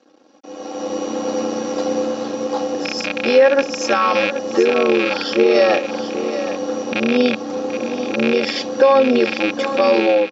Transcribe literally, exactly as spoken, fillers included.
С перцем ты уже не, не что-нибудь холодное.